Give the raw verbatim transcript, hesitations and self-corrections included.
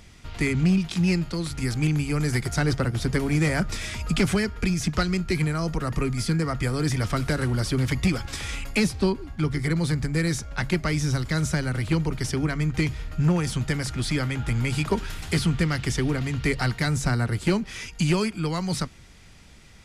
de mil quinientos, diez mil millones de quetzales, para que usted tenga una idea, y que fue principalmente generado por la prohibición de vapeadores y la falta de regulación efectiva. Esto, lo que queremos entender es a qué países alcanza de la región, porque seguramente no es un tema exclusivamente en México, es un tema que seguramente alcanza a la región, y hoy lo vamos a